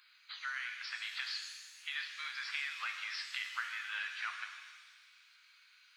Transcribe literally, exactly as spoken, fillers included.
strings, and he just he just moves his hands like he's getting ready to jump in.